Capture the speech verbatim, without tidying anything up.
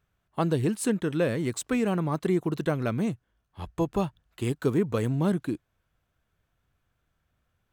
அந்த ஹெல்த் சென்டர்ல எக்ஸ்பயர் ஆன மாத்திரைய கொடுத்துட்டாங்களாமே, அப்பப்பா கேக்கவே பயமா இருக்கு.